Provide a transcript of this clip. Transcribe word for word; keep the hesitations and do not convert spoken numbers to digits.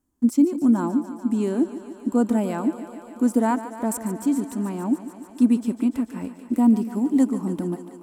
मोनसेनि उनाव बियो ग'ध्रायाव गुजरात राजखान्थि जथुम्मायाव गिबि खेबनि थाखाय गान्धीखौ लोगो हमदोंमोन।